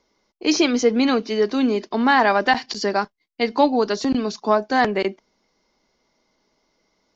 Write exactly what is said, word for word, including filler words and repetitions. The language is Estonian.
Esimesed minutid ja tunnid on määrava tähtsusega, et koguda sündmuskohalt tõendeid.